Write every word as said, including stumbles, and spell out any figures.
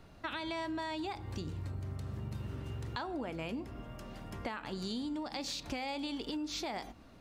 على ما يأتي. أولاً، تعيين أشكال الإنشاء